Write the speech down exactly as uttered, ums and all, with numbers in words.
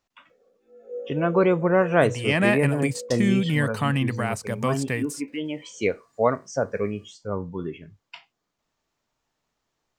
Черногория выражает свою приверженность дальнейшему развитию взаимопонимания и укреплению всех форм сотрудничества в будущем.